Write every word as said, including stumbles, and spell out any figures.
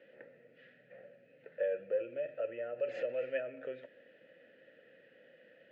एयरबेल में अब यहाँ पर समर में हम कुछ